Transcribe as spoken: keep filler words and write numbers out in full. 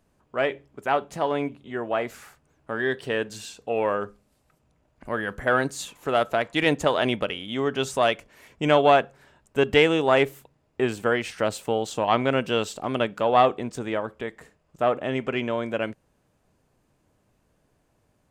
right? Without telling your wife or your kids or or your parents, for that fact. You didn't tell anybody. You were just like, you know what? The daily life is very stressful, so I'm going to just, I'm going to go out into the Arctic without anybody knowing that I'm